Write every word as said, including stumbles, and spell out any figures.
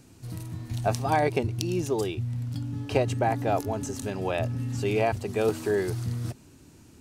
A fire can easily catch back up once it's been wet, so you have to go through